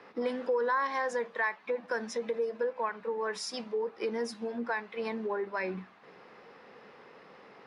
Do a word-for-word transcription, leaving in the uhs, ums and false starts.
Linkola has attracted considerable controversy both in his home country and worldwide.